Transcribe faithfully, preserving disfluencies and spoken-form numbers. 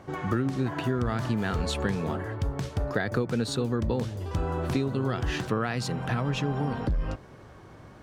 Brewed with pure Rocky Mountain spring water. Crack open a silver bullet. Feel the rush. Verizon powers your world.